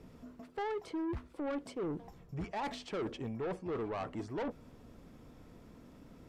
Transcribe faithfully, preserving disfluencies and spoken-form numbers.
four two four two. The Acts Church in North Little Rock is located